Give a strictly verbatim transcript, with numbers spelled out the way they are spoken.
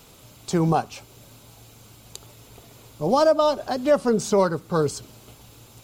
too much. But what about a different sort of person?